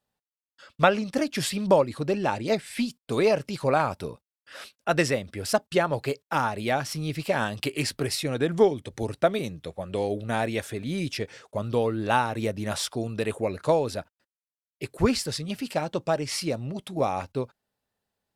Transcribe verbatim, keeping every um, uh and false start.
Ma l'intreccio simbolico dell'aria è fitto e articolato. Ad esempio, sappiamo che aria significa anche espressione del volto, portamento, quando ho un'aria felice, quando ho l'aria di nascondere qualcosa. E questo significato pare sia mutuato